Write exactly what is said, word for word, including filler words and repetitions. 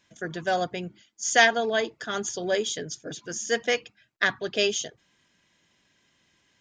for developing satellite constellations for specific applications.